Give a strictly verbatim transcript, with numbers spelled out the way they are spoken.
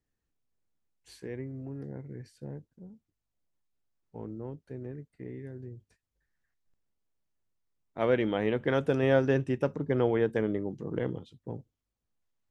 Ser inmune a la resaca o no tener que ir al dentista. A ver, imagino que no tener que ir al dentista porque no voy a tener ningún problema, supongo.